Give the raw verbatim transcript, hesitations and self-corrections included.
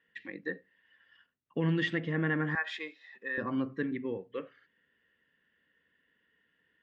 çalışmaydı. Onun dışındaki hemen hemen her şey, eee, anlattığım gibi oldu.